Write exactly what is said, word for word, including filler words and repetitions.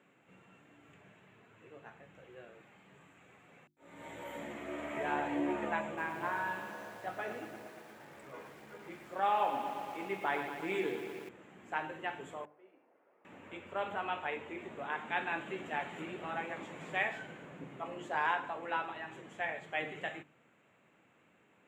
Ini kok kaget kok ya. Ya, ini kenang-kenangan. Siapa ini? Ikram. Ini Baidil. Santrinya Bu Sofi. Ikram sama Baidil didoakan nanti jadi orang yang sukses, pengusaha atau ulama yang sukses. Baidil jadi